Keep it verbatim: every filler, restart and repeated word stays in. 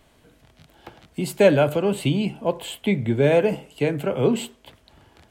I stedet for å si at styggværet kommer fra øst,